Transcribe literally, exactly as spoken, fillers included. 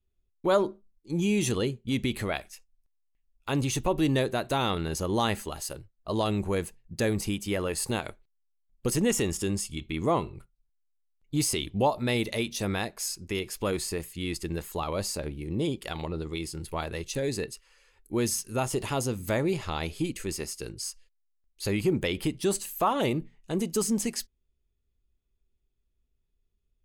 Well, usually you'd be correct. And you should probably note that down as a life lesson, along with don't eat yellow snow. But in this instance, you'd be wrong. You see, what made H M X, the explosive used in the flower, so unique, and one of the reasons why they chose it, was that it has a very high heat resistance. So you can bake it just fine, and it doesn't explode.